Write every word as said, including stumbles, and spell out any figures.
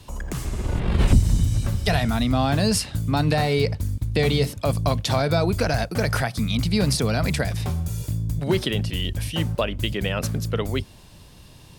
G'day, money miners. Monday, thirtieth of October. We've got a we've got a cracking interview in store, don't we, Trev? Wicked interview. A few bloody big announcements, but a week.